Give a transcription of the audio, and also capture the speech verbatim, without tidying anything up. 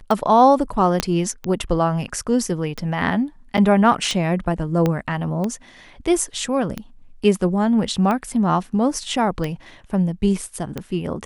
Of all the qualities which belong exclusively to man, and are not shared by the lower animals, this surely is the one which marks him off most sharply from the beasts of the field.